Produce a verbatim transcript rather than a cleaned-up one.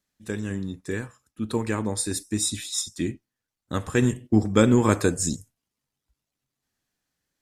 Italien unitaire, tout en gardant ses spécificités, imprègne Urbano Ratazzi.